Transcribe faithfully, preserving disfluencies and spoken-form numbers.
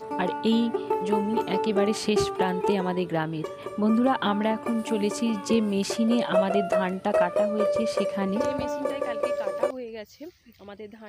আর এই জমি একেবারে শেষ প্রান্তে আমাদের গ্রামের। বন্ধুরা, আমরা এখন চলেছি যে মেশিনে আমাদের ধানটা কাটা হয়েছে সেখানে। মেশিনটাই কালকে কাটা হয়ে গেছে আমাদের ধান।